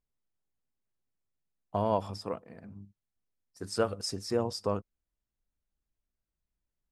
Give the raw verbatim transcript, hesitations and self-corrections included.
اه خسران يعني. سلسلة سلسلة يا اسطى.